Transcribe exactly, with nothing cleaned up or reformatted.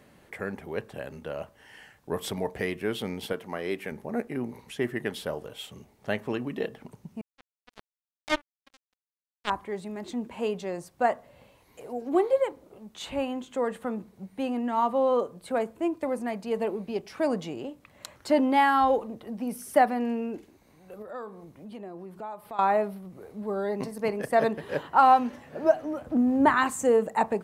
turned to it and uh, wrote some more pages and said to my agent, why don't you see if you can sell this? And thankfully we did. Chapters, you mentioned pages, but when did it change, George, from being a novel to, I think there was an idea that it would be a trilogy, to now these seven, or, you know, we've got five, we're anticipating seven, um, massive epic